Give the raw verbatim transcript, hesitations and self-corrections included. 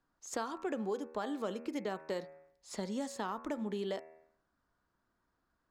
சாப்பிடும்போது பல் வலிக்குது டாக்டர். சரியா சாப்பிட முடியல.